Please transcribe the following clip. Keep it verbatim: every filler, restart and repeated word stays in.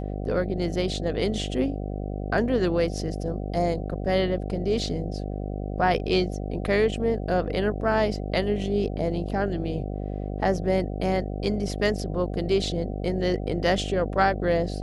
the organization of industry under the wage system and competitive conditions by its encouragement of enterprise, energy, and economy has been an indispensable condition in the industrial progress